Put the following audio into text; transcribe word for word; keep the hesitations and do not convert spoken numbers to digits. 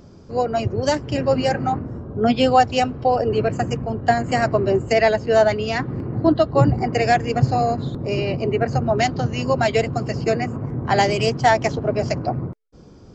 No hay dudas que el gobierno no llegó a tiempo en diversas circunstancias a convencer a la ciudadanía, junto con entregar diversos, eh, en diversos momentos, digo, mayores concesiones a la derecha que a su propio sector.